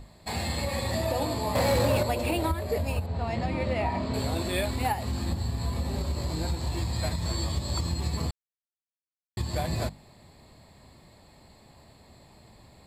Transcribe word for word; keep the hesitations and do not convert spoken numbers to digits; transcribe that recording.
Don't wait, like hang on to me so I know you're there. Hang on to you? Yes. I'm gonna keep backpack. Keep backpack.